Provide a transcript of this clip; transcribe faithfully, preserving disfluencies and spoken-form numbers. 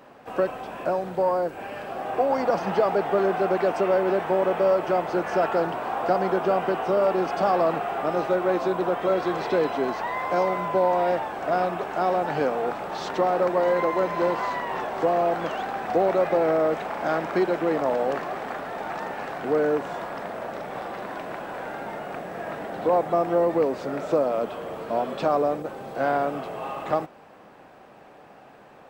Pricked Elm Boy. Oh, he doesn't jump it brilliantly, but gets away with it. Border Bird jumps it second. Coming to jump it third is Talon, and as they race into the closing stages, Elm Boy and Alan Hill stride away to win this from Border Bird and Peter Greenall, with Rod Munro Wilson third on Talon and come